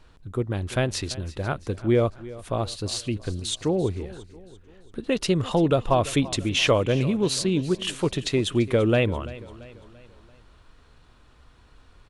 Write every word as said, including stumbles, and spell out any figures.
The good man fancies, no doubt, that we are fast asleep in the straw here. But let him hold up our feet to be shod, and he will see which foot it is we go lame on.